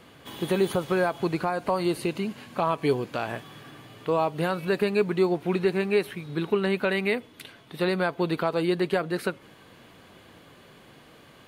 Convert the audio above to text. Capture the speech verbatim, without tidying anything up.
तो चलिए सबसे पहले आपको दिखा देता हूँ ये सेटिंग कहाँ पे होता है। तो आप ध्यान से देखेंगे, वीडियो को पूरी देखेंगे, इसकी बिल्कुल नहीं करेंगे। तो चलिए मैं आपको दिखाता हूँ। ये देखिए, आप देख सकते